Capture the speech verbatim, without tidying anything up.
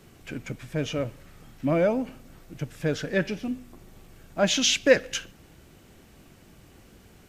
to, to Professor Moyle, to Professor Edgerton. I suspect